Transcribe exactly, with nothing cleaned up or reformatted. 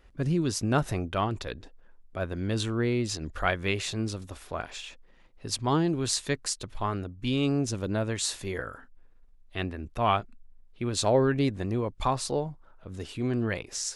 But he was nothing daunted by the miseries and privations of the flesh. His mind was fixed upon the beings of another sphere, and in thought he was already the new apostle of the human race.